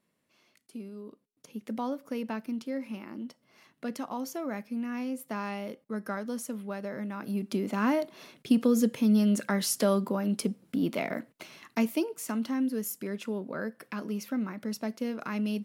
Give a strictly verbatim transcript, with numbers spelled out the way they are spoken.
to take the ball of clay back into your hand, but to also recognize that regardless of whether or not you do that, people's opinions are still going to be there. I think sometimes with spiritual work, at least from my perspective, I made